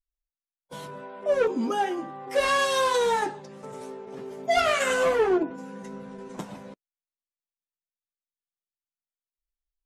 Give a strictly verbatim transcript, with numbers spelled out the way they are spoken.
Oh my God! Wow!